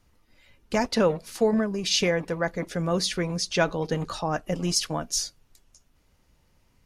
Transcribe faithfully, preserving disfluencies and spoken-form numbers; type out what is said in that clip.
Gatto formerly shared the record for most rings juggled and caught at least once.